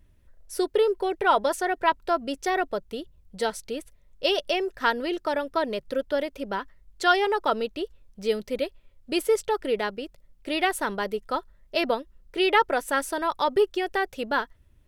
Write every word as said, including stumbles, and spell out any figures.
ସୁପ୍ରିମକୋର୍ଟର ଅବସରପ୍ରାପ୍ତ ବିଚାରପତି ଜଷ୍ଟିସ୍ ଏ ଏମ୍ ଖାନୱିଲକରଙ୍କ ନେତୃତ୍ୱରେ ଥିବା ଚୟନ କମିଟି, ଯେଉଁଥିରେ ବିଶିଷ୍ଟ କ୍ରୀଡ଼ାବିତ୍, କ୍ରୀଡ଼ା ସାମ୍ବାଦିକ ଏବଂ କ୍ରୀଡ଼ା ପ୍ରଶାସନ ଅଭିଜ୍ଞତା ଥିବା